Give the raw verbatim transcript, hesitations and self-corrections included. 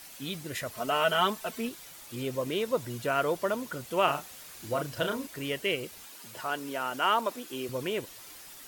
ईदृशफलानाम् अपि एवमेव बीजारोपणं कृत्वा वर्धनं क्रियते, धान्यानामपि एवमेव।